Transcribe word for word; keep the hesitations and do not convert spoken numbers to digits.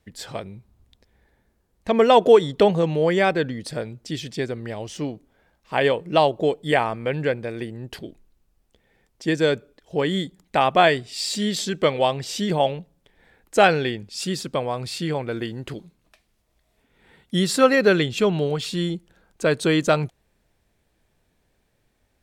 旅程。他们绕过以东和摩押的旅程，继续接着描述，还有绕过亚扪人的领土，接着回忆打败西施本王西宏，占领西施本王西宏的领土。以色列的领袖摩西在这一章